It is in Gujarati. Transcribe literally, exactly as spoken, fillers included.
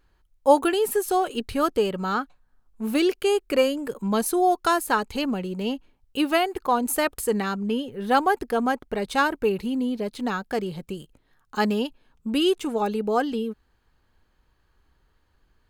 ઓગણીસસો ઇઠ્યોતેરમાં, વિલ્કે ક્રેઇગ મસુઓકા સાથે મળીને ઇવેન્ટ કોન્સેપ્ટ્સ નામની રમતગમત પ્રચાર પેઢીની રચના કરી હતી અને બીચ વોલીબોલની